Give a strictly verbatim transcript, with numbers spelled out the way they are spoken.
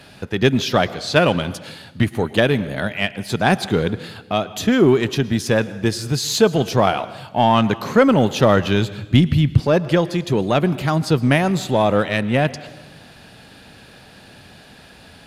that they didn't strike a settlement before getting there, and so that's good. Uh, two, it should be said this is the civil trial. On the criminal charges, B P pled guilty to eleven counts of manslaughter, and yet